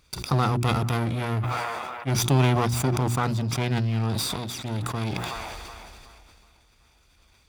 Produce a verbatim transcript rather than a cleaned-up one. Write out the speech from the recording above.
a little bit about your your story with football fans and training. You know, it's it's really quite